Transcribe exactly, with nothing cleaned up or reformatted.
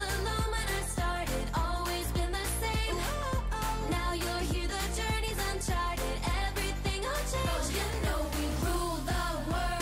alone when I started, always been the same. Now you're here, the journey's uncharted, everything will change. You know we rule the world.